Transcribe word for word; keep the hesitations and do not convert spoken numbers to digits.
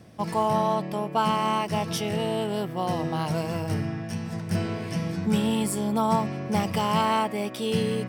言葉が宙を舞う水の中で聞